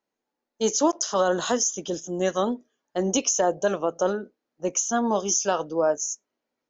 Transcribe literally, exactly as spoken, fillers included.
Yettwaṭṭef ɣer lḥebs tikkelt-nniḍen anda i yesɛedda lbaṭel deg Saint-Maurice-l'Ardoise.